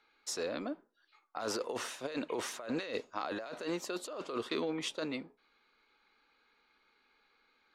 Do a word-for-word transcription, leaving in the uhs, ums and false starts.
אז אופן, אופני העלאת הניצוצות הולכים ומשתנים.